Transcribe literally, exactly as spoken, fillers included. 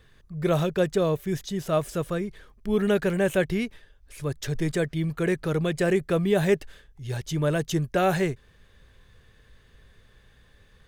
ग्राहकाच्या ऑफिसची साफसफाई पूर्ण करण्यासाठी स्वच्छतेच्या टीमकडे कर्मचारी कमी आहेत याची मला चिंता आहे.